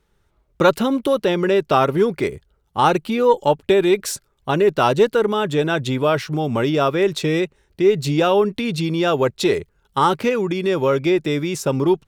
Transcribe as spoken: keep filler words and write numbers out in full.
પ્રથમ તો તેમણે તારવ્યું કે, આર્કીઓપ્ટેરીક્સ, અને તાજેતરમાં જેના જીવાશ્મો મળી આવેલ છે, તે ઝીઆઓન્ટીજીનિયા વચ્ચે, આંખે ઊડીને વળગે તેવી સમરૂપ